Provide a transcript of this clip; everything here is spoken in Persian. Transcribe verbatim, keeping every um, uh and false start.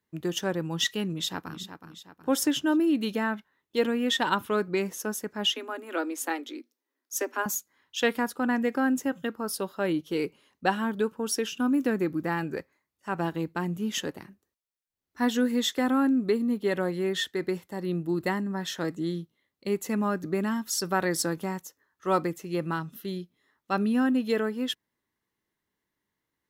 دچار مشکل می‌شوم. پرسشنامه‌ای دیگر گرایش افراد به احساس پشیمانی را می‌سنجید. سپس شرکت کنندگان طبق پاسخهایی که به هر دو پرسشنامه داده بودند طبقه بندی شدند. پژوهشگران بین گرایش به بهترین بودن و شادی، اعتماد به نفس و رضایت، رابطه منفی و میان گرایش